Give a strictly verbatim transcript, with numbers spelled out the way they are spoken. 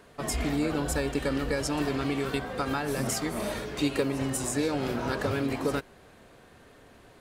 particulier, donc ça a été comme l'occasion de m'améliorer pas mal là-dessus. Puis comme il me disait, on a quand même des cours